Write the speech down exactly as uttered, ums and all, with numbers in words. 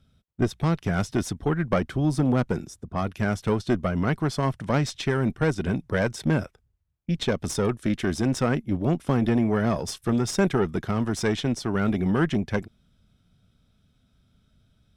This podcast is supported by Tools and Weapons, the podcast hosted by Microsoft Vice Chair and President Brad Smith. Each episode features insight you won't find anywhere else from the center of the conversation surrounding emerging technology.